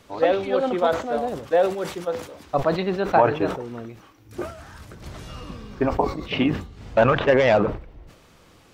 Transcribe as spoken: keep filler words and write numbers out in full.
Pega motivação, pega motivação. Ó, pode resetar, reseta o Mag. Se não fosse X, eu não tinha ganhado.